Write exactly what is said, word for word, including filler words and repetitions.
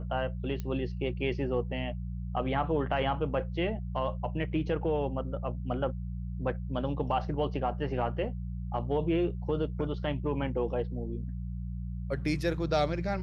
जाता है, पुलिस वुलिस के केसेस होते हैं। अब यहाँ पे उल्टा, यहाँ पे बच्चे और अपने टीचर को मतलब अब मतलब मतलब उनको बास्केटबॉल सिखाते सिखाते अब वो भी खुद खुद उसका इम्प्रूवमेंट होगा इस मूवी में। और टीचर खुद आमिर खान